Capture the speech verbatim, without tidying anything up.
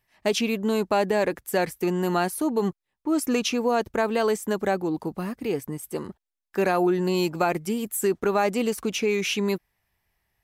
очередной подарок царственным особам, после чего отправлялась на прогулку по окрестностям. Караульные гвардейцы проводили скучающими